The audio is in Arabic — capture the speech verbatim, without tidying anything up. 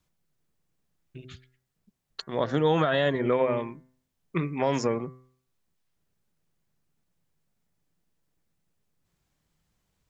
موقفين قمع يعني اللي هو منظر ده.